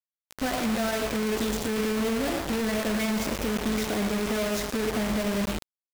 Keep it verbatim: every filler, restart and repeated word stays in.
What indoor activities do you do? Do you recommend activities for individuals, group, and family?